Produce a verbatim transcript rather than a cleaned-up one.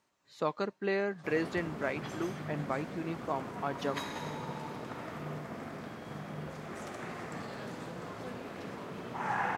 Soccer player dressed in bright blue and white uniform are jumping.